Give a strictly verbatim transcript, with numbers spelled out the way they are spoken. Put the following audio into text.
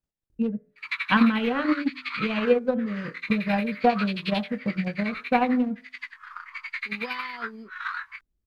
a Miami, y ahí es donde se radica desde hace como dos años. Wow,